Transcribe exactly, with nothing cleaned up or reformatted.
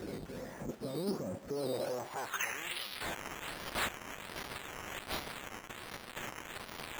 Старуха,